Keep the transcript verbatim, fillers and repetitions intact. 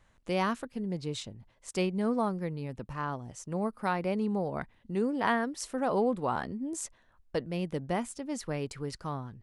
The African magician stayed no longer near the palace, nor cried any more, "New lamps for old ones," but made the best of his way to his khan.